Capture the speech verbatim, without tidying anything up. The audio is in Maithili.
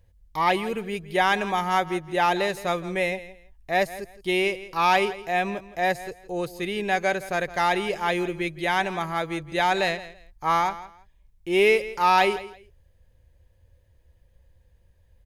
आयुर्विज्ञान महाविद्यालयसभमे एस.के.आइ.एम.एस. ओ श्रीनगर सरकारी आयुर्विज्ञान महाविद्यालय आ ए.आइ.